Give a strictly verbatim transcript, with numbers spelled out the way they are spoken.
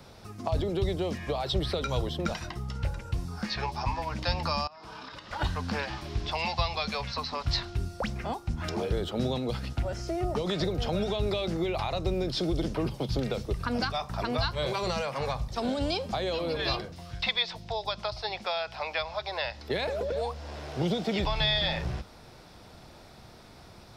아, 지금 저기 저, 저 아침 식사 좀 하고 있습니다. 지금 밥 먹을 땐가 그렇게 정무감각이 없어서 참. 어? 네, 정무감각이. 뭐, 여기 지금 정무감각을 알아듣는 친구들이 별로 없습니다. 그. 감각? 감각? 감각? 네. 감각은 알아요, 감각. 전무님? 아니요. 네. 티비 속보가 떴으니까 당장 확인해. 예? 뭐? 무슨 티비? 이번에